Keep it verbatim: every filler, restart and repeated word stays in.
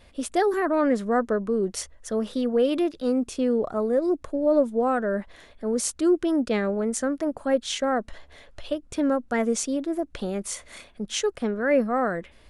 He still had on his rubber boots, so he waded into a little pool of water and was stooping down when something quite sharp picked him up by the seat of the pants and shook him very hard.